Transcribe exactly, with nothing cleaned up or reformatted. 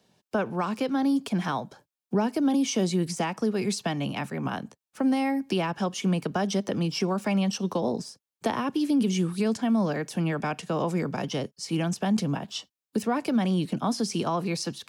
But Rocket Money can help. Rocket Money shows you exactly what you're spending every month. From there, the app helps you make a budget that meets your financial goals. The app even gives you real-time alerts when you're about to go over your budget, so you don't spend too much. With Rocket Money, you can also see all of your subscriptions